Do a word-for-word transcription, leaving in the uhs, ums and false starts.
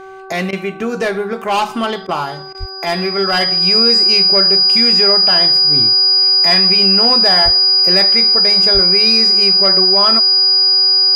And if we do that, we will cross multiply and we will write U is equal to Q zero times V. And we know that electric potential V is equal to one